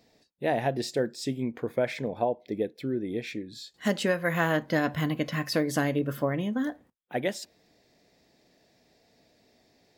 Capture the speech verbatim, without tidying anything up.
yeah, I had to start seeking professional help to get through the issues. Had you ever had uh, panic attacks or anxiety before any of that? I guess